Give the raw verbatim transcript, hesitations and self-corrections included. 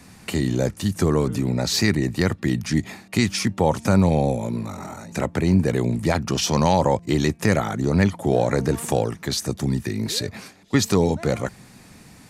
che è il titolo di una serie di arpeggi che ci portano a intraprendere un viaggio sonoro e letterario nel cuore del folk statunitense. Questo per